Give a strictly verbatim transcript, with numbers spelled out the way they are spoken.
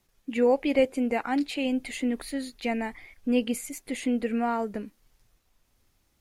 Жооп иретинде анчейин түшүнүксүз жана негизсиз түшүндүрмө алдым.